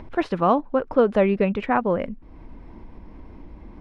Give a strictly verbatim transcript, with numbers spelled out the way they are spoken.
First of all, what clothes are you going to travel in?